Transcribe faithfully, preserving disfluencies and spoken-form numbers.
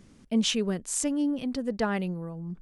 And she went singing into the dining room,